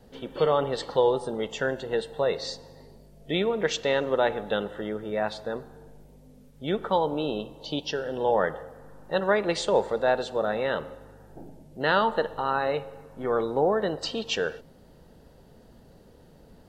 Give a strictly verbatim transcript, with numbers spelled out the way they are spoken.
He put on his clothes and returned to his place. "Do you understand what I have done for you?" he asked them. "You call me teacher and Lord, and rightly so, for that is what I am. Now that I, your Lord and teacher,